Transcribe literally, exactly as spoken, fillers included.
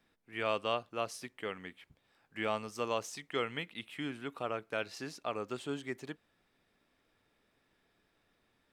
Rüyada lastik görmek. Rüyanızda lastik görmek iki yüzlü, karaktersiz, arada söz getirip